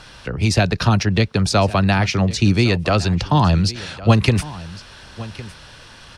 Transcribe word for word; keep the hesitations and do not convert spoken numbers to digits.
He's had to contradict himself on national T V a dozen times when conf-